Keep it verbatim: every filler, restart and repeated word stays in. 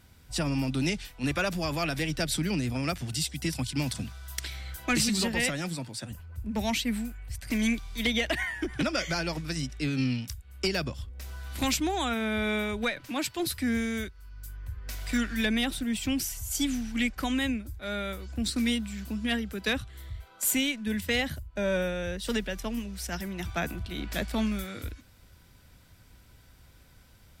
À un moment donné, on n'est pas là pour avoir la vérité absolue, on est vraiment là pour discuter tranquillement entre nous. Moi, et je si vous, vous en pensez rien, vous en pensez rien. Branchez-vous, streaming illégal. Non, bah, bah alors vas-y, euh, élabore. Franchement, euh, ouais, moi je pense que que la meilleure solution, si vous voulez quand même euh, consommer du contenu Harry Potter, c'est de le faire euh, sur des plateformes où ça rémunère pas, donc les plateformes. Euh,